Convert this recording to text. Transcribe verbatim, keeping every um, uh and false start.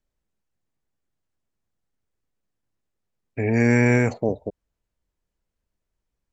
ええ、ほうほ